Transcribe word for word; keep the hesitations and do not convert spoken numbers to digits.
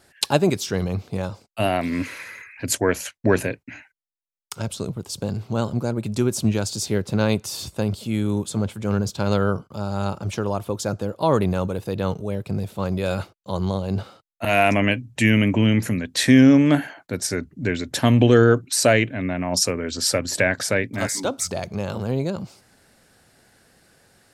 I think it's streaming. Yeah. Um, it's worth worth it. Absolutely worth the spin. Well, I'm glad we could do it some justice here tonight. Thank you so much for joining us, Tyler. Uh, I'm sure a lot of folks out there already know, but if they don't, where can they find you online? Um, I'm at Doom and Gloom from the Tomb. That's a there's a Tumblr site, and then also there's a Substack site now. A Substack now. There you go.